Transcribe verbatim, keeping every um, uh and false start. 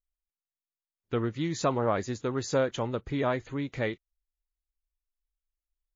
The review summarizes the research on the P I three K.